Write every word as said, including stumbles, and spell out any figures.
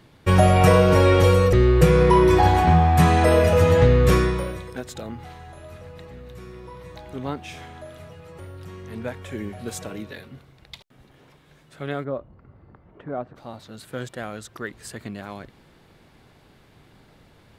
That's done. Good lunch. And back to the study then. So I've now got two hours of classes. First hour is Greek, second hour